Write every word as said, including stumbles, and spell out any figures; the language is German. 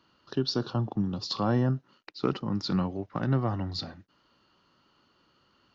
Krebserkrankungen in Australien sollte uns in Europa eine Warnung sein.